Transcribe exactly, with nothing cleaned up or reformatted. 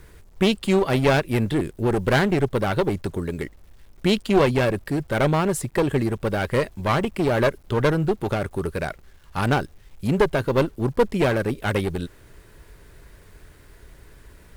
BQIR என்று ஒரு brand இருப்பதாக வைத்துக் கொள்ளுங்கள். பிகியூஐஆருக்கு தரமான சிக்கல்கள் இருப்பதாக வாடிக்கையாளர் தொடர்ந்து புகார் கூறுகிறார். ஆனால் இந்த தகவல் உற்பத்தியாளரை அடையவில்லை.